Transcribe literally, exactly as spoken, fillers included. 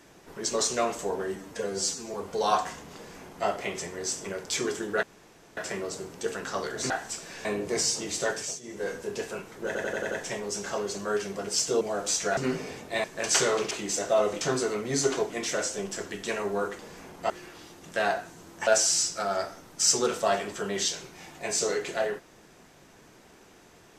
what he's most known for, where he does more block uh, painting, where he's, you know, two or three rectangles with different colors. And this, you start to see the, the different rectangles and colors emerging, but it's still more abstract. Mm-hmm. and, and so, in piece, I thought it would be, in terms of a musical, interesting to beginner work uh, that less uh, solidified information. And so it, I